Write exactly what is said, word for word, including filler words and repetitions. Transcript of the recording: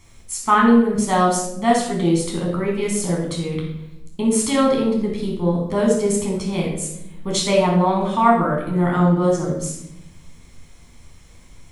finding themselves thus reduced to a grievous servitude, instilled into the people those discontents which they had long harbored in their own bosoms.